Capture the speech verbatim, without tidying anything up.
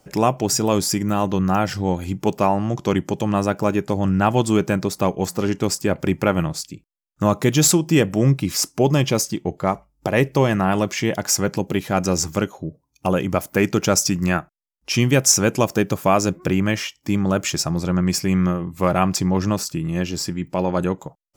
tla posielajú signál do nášho hypotalamu, ktorý potom na základe toho navodzuje tento stav ostražitosti a pripravenosti. No a keďže sú tie bunky v spodnej časti oka, preto je najlepšie, ak svetlo prichádza z vrchu, ale iba v tejto časti dňa. Čím viac svetla v tejto fáze príjmeš, tým lepšie, samozrejme myslím v rámci možností, nie že si vypalovať oko.